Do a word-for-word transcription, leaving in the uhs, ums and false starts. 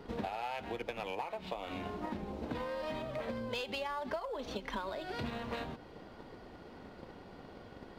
Ah, uh, it would have been a lot of fun. Maybe I'll go with you, Cully.